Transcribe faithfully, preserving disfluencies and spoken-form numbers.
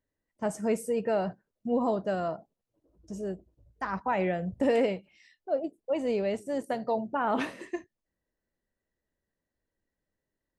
他是会是一个幕后的，就是大坏人。对，我一我一直以为是申公豹。